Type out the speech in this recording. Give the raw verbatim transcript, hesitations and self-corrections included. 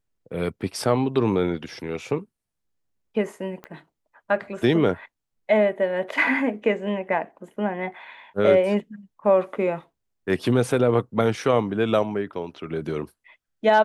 Ee, peki sen bu durumda ne düşünüyorsun? Kesinlikle. Değil Haklısın. mi? Evet, evet. Kesinlikle haklısın. Hani e, Evet. insan korkuyor. Peki mesela bak ben şu an bile lambayı kontrol ediyorum. Ya